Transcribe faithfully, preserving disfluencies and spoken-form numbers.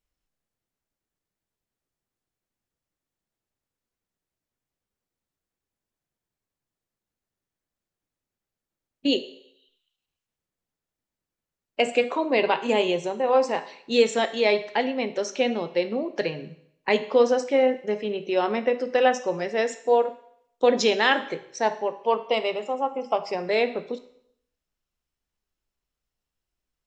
Sí, es que comer va, y ahí es donde voy, o sea, y, esa, y hay alimentos que no te nutren. Hay cosas que definitivamente tú te las comes es por, por llenarte, o sea, por, por tener esa satisfacción de, pues,